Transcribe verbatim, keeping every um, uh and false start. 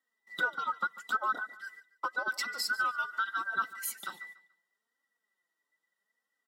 aprovechando su gran necesidad.